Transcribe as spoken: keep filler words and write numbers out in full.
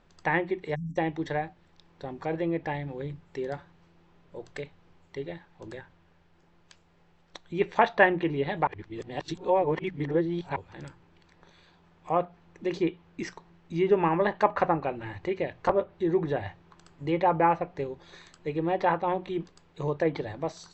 Time की यहाँ time पूछ रहा है तो हम कर देंगे टाइम वही तेरह। ओके ठीक है, हो गया। ये फर्स्ट टाइम के लिए है है ना। और देखिए इसको, ये जो मामला है कब ख़त्म करना है, ठीक है, कब ये रुक जाए, डेट आप डाल सकते हो, लेकिन मैं चाहता हूँ कि होता ही रहे बस।